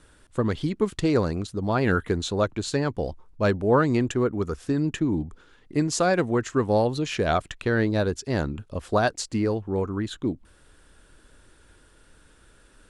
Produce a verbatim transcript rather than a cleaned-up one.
From a heap of tailings, the miner can select a sample by boring into it with a thin tube, inside of which revolves a shaft carrying at its end a flat steel rotary scoop.